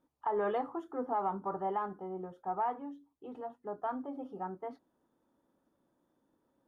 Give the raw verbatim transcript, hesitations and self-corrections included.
A lo lejos cruzaban por delante de los caballos islas flotantes y gigantescas.